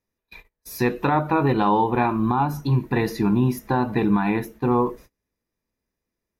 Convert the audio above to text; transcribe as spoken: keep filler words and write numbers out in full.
Se trata de la obra más impresionista del maestro.